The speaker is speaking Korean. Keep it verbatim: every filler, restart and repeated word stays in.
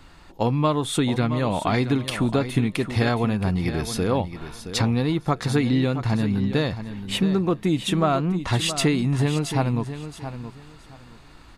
엄마로서 일하며 아이들 키우다 뒤늦게 대학원에 다니게 됐어요. 작년에 입학해서 일 년 다녔는데 힘든 것도 있지만 다시 제 인생을 사는 것